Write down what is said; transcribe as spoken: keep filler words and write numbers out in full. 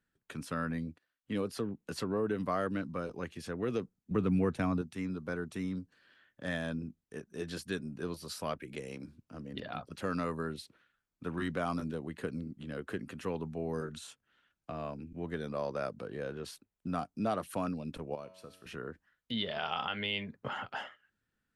concerning. You know, it's a it's a road environment, but like you said, we're the we're the more talented team, the better team, and it, it just didn't. It was a sloppy game. I mean, yeah. the turnovers, the rebounding that we couldn't, you know, couldn't control the boards. Um, we'll get into all that, but yeah, just not not a fun one to watch. That's for sure. Yeah, I mean,